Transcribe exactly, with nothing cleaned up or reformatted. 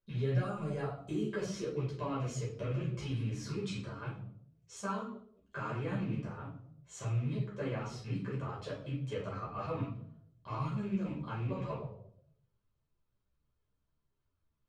यदा मया एकस्य उत्पादस्य प्रवृद्धिः सूचिता, सा कार्यान्विता, सम्यक्तया स्वीकृता च इत्यतः अहम् आनन्दम् अन्वभवम्।